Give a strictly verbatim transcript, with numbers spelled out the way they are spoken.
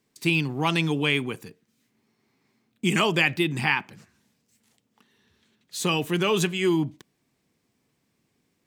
running away with it. You know that didn't happen. So for those of you